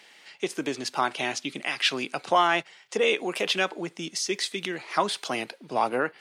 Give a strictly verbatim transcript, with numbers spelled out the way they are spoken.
It's the business podcast you can actually apply. Today, we're catching up with the six-figure houseplant blogger,